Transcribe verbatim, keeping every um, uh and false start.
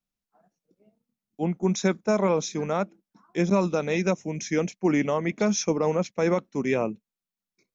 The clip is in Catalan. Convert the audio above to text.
Un concepte relacionat és el d'anell de funcions polinòmiques sobre un espai vectorial.